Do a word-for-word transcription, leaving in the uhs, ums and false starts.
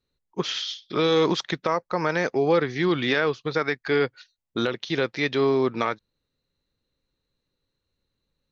उस अ, उस किताब का मैंने ओवरव्यू लिया है। उसमें शायद एक लड़की रहती है जो